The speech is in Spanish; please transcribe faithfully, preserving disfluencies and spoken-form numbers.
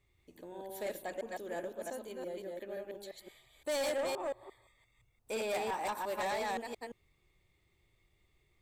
y como oferta cultural o cosas, diría yo que no hay muchas. Pero eh, afuera hay una